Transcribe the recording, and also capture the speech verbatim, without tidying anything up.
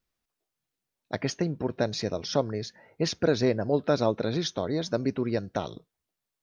Aquesta importància dels somnis és present a moltes altres històries d'àmbit oriental.